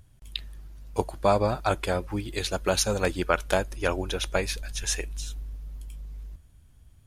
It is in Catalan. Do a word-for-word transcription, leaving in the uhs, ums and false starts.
Ocupava el que avui és la plaça de la Llibertat i alguns espais adjacents.